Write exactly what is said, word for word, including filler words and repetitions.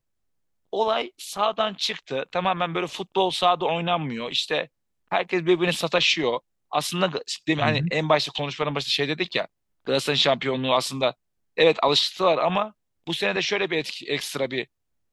Olay sahadan çıktı. Tamamen böyle futbol sahada oynanmıyor. İşte herkes birbirini sataşıyor. Aslında ga- değil mi? Hı Hani hı. en başta konuşmanın başında şey dedik ya. Galatasaray'ın şampiyonluğu aslında evet alıştılar ama bu sene de şöyle bir etki, ekstra bir